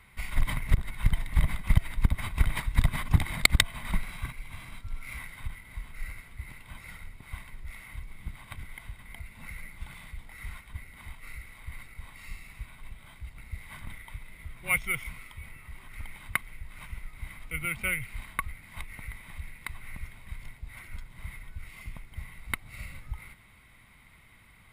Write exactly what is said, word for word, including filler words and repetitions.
Watch this. There's their second.